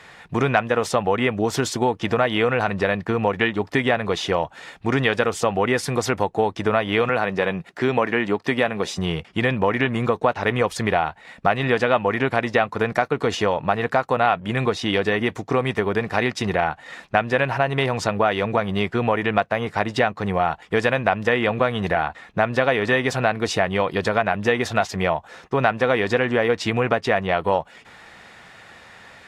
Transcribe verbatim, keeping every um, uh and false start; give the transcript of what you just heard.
물은 남자로서 머리에 못을 쓰고 기도나 예언을 하는 자는 그 머리를 욕되게 하는 것이요 물은 여자로서 머리에 쓴 것을 벗고 기도나 예언을 하는 자는 그 머리를 욕되게 하는 것이니 이는 머리를 민 것과 다름이 없습니다. 만일 여자가 머리를 가리지 않거든 깎을 것이요 만일 깎거나 미는 것이 여자에게 부끄러움이 되거든 가릴지니라. 남자는 하나님의 형상과 영광이니 그 머리를 마땅히 가리지 않거니와 여자는 남자의 영광이니라. 남자가 여자에게서 난 것이 아니요 여자가 남자에게서 났으며 또 남자가 여자를 위하여 짐을 받지 아니하고